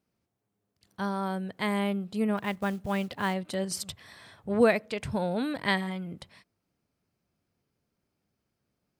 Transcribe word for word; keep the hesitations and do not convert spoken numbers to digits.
Um, and, you know, at one point I've just worked at home and